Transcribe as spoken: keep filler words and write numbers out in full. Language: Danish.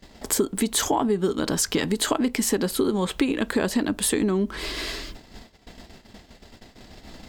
tid. Vi tror, vi ved, hvad der sker. Vi tror, vi kan sætte os ud i vores bil og køre os hen og besøge nogen.